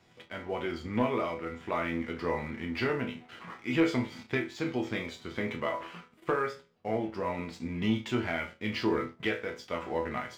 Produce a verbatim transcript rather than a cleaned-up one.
and what is not allowed when flying a drone in Germany. Here's some th- simple things to think about. First, all drones need to have insurance. Get that stuff organized.